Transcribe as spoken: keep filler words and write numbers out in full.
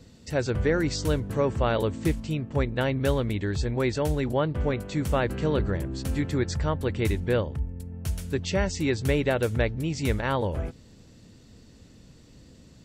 It has a very slim profile of fifteen point nine millimeters and weighs only one point two five kilograms, due to its complicated build. The chassis is made out of magnesium alloy.